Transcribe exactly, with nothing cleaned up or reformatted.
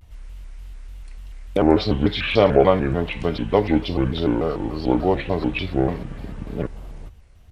Ja po prostu wyciszam, bo ona nie wiem, czy będzie dobrze, czy będzie złe głośno, czy